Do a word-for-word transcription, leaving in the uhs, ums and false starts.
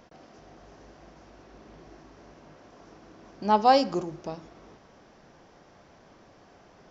наваи группа